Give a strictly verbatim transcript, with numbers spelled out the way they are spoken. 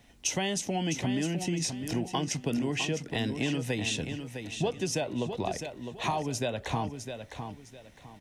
Transforming communities through entrepreneurship and innovation. What does that look like? How is that accomplished?